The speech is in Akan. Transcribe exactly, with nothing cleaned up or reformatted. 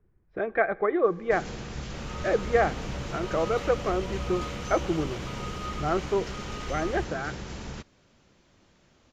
Sanka ekoye obi a ebia anka obepe kwan bi so akumu no nanso wanya saa